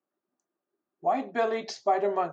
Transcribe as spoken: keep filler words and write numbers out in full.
White-bellied spider monkey